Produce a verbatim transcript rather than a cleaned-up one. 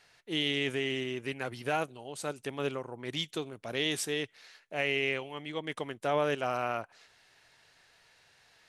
eh, de, de Navidad, ¿no? O sea, el tema de los romeritos, me parece. Eh, un amigo me comentaba de la